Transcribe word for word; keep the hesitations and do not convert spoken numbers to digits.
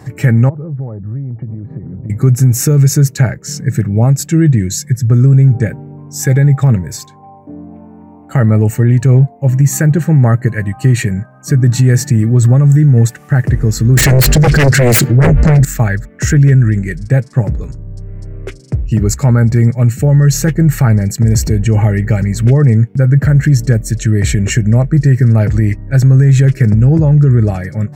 It cannot avoid reintroducing the goods and services tax if it wants to reduce its ballooning debt, said an economist. Carmelo Ferlito of the Center for Market Education said the G S T was one of the most practical solutions to the country's one point five trillion ringgit debt problem. He was commenting on former Second Finance Minister Johari Ghani's warning that the country's debt situation should not be taken lightly, as Malaysia can no longer rely on